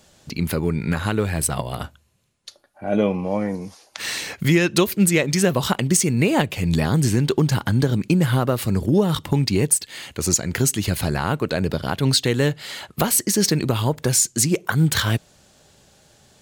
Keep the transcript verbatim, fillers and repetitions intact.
Mit ihm verbunden. Hallo, Herr Sauer. Hallo, moin. Wir durften Sie ja in dieser Woche ein bisschen näher kennenlernen. Sie sind unter anderem Inhaber von Ruach Punkt jetzt. Das ist ein christlicher Verlag und eine Beratungsstelle. Was ist es denn überhaupt, das Sie antreibt?